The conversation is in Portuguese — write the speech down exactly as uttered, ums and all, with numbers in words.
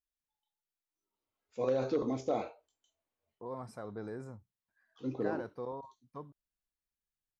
Fala aí, Arthur, como está? Ô, Marcelo, beleza? Cara, Tranquilo. eu tô, tô